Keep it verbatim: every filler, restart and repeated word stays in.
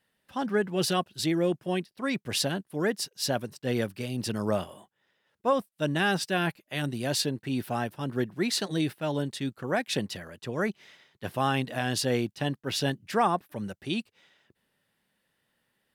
Hundred was up zero point three percent for its seventh day of gains in a row. Both the NASDAQ and the S and P five hundred recently fell into correction territory, defined as a ten percent drop from the peak.